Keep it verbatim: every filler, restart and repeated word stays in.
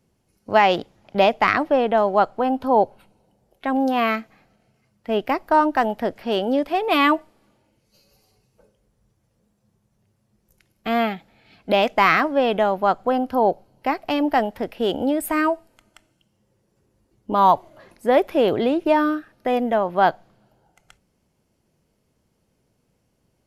Vậy, để tả về đồ vật quen thuộc trong nhà, thì các con cần thực hiện như thế nào? À, để tả về đồ vật quen thuộc, các em cần thực hiện như sau. một. Giới thiệu lý do, tên đồ vật.